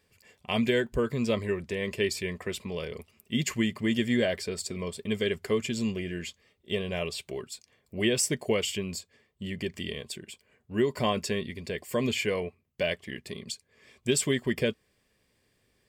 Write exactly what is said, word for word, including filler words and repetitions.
I'm Derek Perkins. I'm here with Dan Casey and Chris Maleo. Each week, we give you access to the most innovative coaches and leaders in and out of sports. We ask the questions, you get the answers. Real content you can take from the show back to your teams. This week, we catch